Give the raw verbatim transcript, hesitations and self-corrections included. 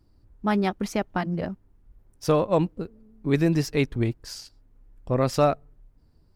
banyak persiapan dia. So um, within these eight weeks, kau rasa